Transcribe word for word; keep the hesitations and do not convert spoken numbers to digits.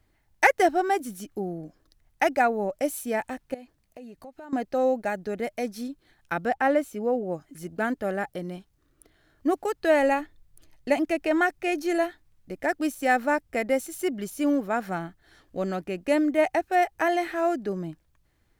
Eteƒe medidi o, egawɔ esia ake eye kɔƒea me tɔwo gadɔ ɖe edzi abe alesi wowɔ zi gbãtɔ la ene. Nukutɔe la, le ŋkeke ma ke dzi la, ɖekakpui sia va ke ɖe sisiblisi ŋu vavã wònɔ gegem ɖe eƒe alẽhawo dome.